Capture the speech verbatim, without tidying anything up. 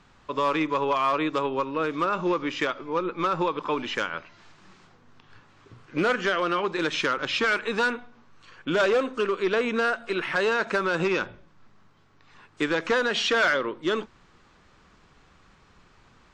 ضاريبه وعاريضه والله ما هو بشاعر ما هو بقول شاعر. نرجع ونعود إلى الشعر. الشعر إذن لا ينقل إلينا الحياة كما هي. إذا كان الشاعر ينقل